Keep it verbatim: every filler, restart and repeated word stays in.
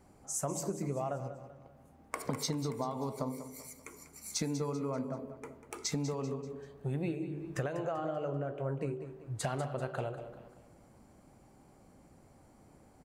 సంస్కృతికి వారధి. చిందు భాగవతం, చిందోళ్ళు అంటాం, చిందోళ్ళు ఇవి తెలంగాణలో ఉన్నటువంటి జానపద కళలు.